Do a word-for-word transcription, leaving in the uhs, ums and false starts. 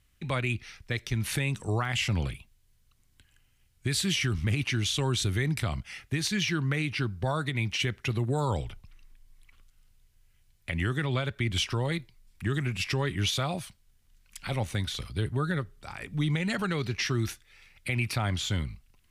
anybody that can think rationally. This is your major source of income. This is your major bargaining chip to the world. And you're going to let it be destroyed? You're going to destroy it yourself? I don't think so. We're going to, we may never know the truth anytime soon.